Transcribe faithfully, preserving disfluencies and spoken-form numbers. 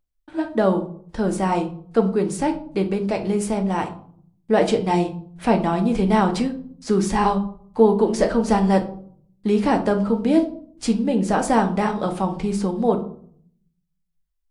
Lắc đầu, thở dài, cầm quyển sách đến bên cạnh lên xem lại. Loại chuyện này, phải nói như thế nào chứ, dù sao, cô cũng sẽ không gian lận. Lý Khả Tâm không biết, chính mình rõ ràng đang ở phòng thi số một.